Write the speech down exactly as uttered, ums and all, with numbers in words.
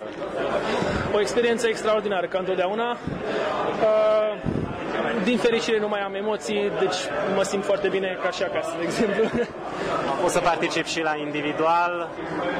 O experiență extraordinară, ca întotdeauna. Din fericire nu mai am emoții, deci mă simt foarte bine ca și acasă, de exemplu. O să particip și la individual.